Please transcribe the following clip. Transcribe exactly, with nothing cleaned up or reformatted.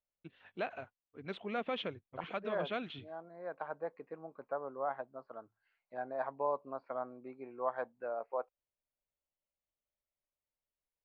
لا، الناس كلها فشلت، مفيش حد ما تحديات، فشلش. يعني هي تحديات كتير ممكن تقابل الواحد مثلا. يعني إحباط مثلا بيجي للواحد آه، في وقت